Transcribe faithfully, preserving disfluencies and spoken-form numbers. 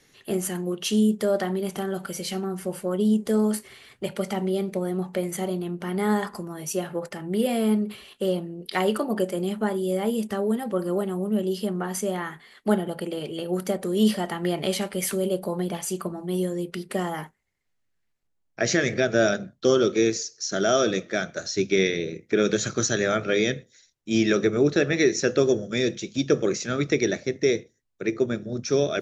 en sanguchito, también están los que se llaman fosforitos, después también podemos pensar en empanadas, como decías vos también, em, ahí como que tenés variedad y está bueno porque bueno, uno elige en base a, bueno, lo que le, le guste a tu hija también, ella que suele comer así como medio de picada. A ella le encanta todo lo que es salado, le encanta, así que creo que todas esas cosas le van re bien. Y lo que me gusta también es que sea todo como medio chiquito, porque si no, viste que la gente por ahí come mucho,